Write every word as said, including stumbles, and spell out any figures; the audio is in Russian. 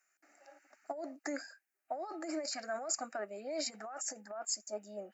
Отдых. Отдых на Черноморском побережье двадцать двадцать один.